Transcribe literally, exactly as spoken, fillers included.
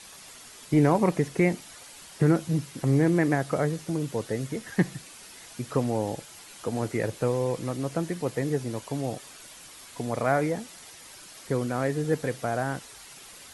Sí, no, porque es que yo no, a mí me, me, me da co- a veces como impotencia y como, como cierto, no, no tanto impotencia, sino como, como rabia, que una vez se prepara.